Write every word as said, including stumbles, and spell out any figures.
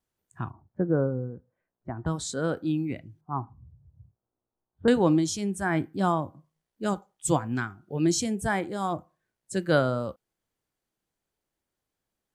好，这个讲到十二因缘啊，所以我们现在要要转呐、啊，我们现在要这个